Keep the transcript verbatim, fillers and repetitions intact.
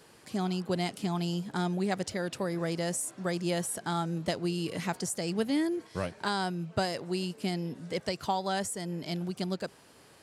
County, Gwinnett County, um, we have a territory radius radius um, that we have to stay within. Right. Um, but we can, if they call us and, and we can look up